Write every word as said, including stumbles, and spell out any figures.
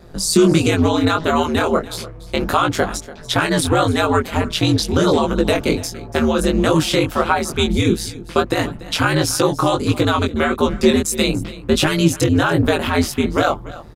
soon began rolling out their own networks. In contrast, China's rail network had changed little over the decades and was in no shape for high-speed use. But then, China's so-called economic miracle did its thing. The Chinese did not invent high-speed rail.